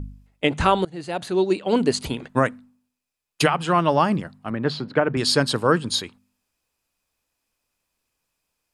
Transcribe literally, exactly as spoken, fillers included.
And Tomlin has absolutely owned this team. Right. Jobs are on the line here. I mean, this has got to be a sense of urgency.